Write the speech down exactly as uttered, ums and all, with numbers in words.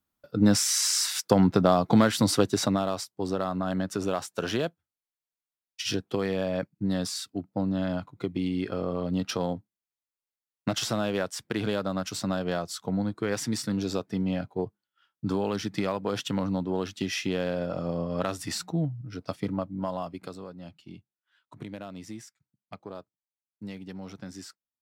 Dnes v tom teda komerčnom svete sa na rast pozerá najmä cez rast tržieb, čiže to je dnes úplne ako keby e, niečo, na čo sa najviac prihliada, na čo sa najviac komunikuje. Ja si myslím, že za tým je ako dôležitý, alebo ešte možno dôležitejší je e, rast zisku, že tá firma by mala vykazovať nejaký ako primeraný zisk, akurát niekde môže ten zisk